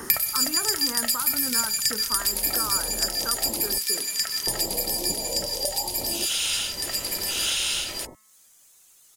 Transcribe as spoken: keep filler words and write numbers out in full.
On the other hand, Bob and the Knots defied God as self-existent.